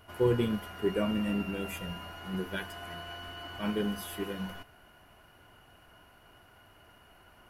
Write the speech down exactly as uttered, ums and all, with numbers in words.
According to predominant notion in the Vatican, condoms shouldn't